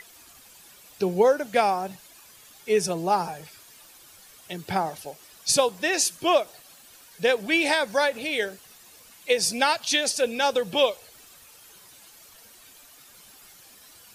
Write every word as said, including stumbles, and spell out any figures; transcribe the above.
The Word of God is alive and powerful. So this book that we have right here is not just another book.